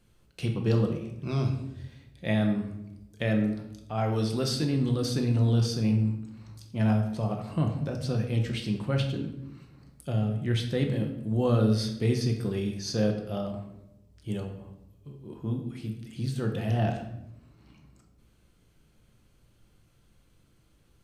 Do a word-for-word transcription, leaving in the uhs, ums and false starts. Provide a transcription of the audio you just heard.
capability. Mm. And and I was listening and listening and listening, and I thought, huh, that's an interesting question. Uh, your statement was basically said, uh, you know, who he, he's their dad.